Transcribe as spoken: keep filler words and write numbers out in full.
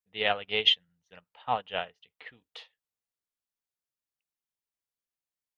the allegations and apologize to Coote.